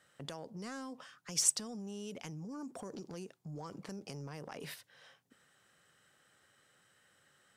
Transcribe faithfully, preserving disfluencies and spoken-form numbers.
adult now, I still need and, more importantly, want them in my life.